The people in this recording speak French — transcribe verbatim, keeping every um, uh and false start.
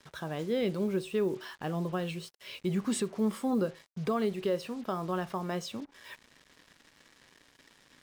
pour travailler, et donc je suis au, à l'endroit juste. Et du coup se confondent dans l'éducation, enfin dans la formation,